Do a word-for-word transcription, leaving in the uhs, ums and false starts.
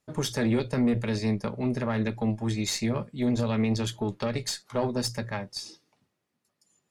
posterior també presenta un treball de composició i uns elements escultòrics prou destacats.